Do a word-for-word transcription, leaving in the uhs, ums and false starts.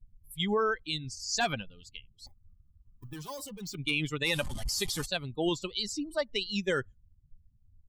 fewer in seven of those games. There's also been some games where they end up with like six or seven goals, so it seems like they either